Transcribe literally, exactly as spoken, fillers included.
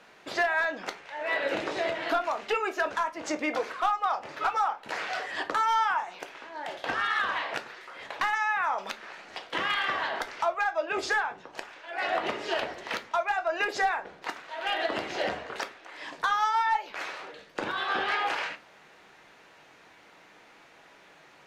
Come on, do it some attitude, people. Come on, come on. I, I am a revolution. A revolution. A revolution. A revolution. I